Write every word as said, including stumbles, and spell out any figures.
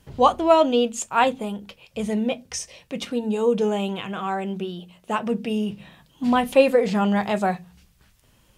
What the world needs, I think, is a mix between yodeling and R and B. That would be my favourite genre ever.